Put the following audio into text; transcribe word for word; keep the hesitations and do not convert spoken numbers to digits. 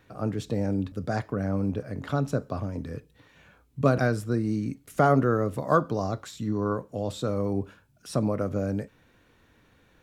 understand the background and concept behind it. But as the founder of Art Blocks, you are also somewhat of an